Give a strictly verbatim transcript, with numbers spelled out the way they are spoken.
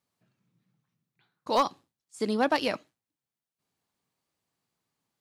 Cool. Sydney, what about you?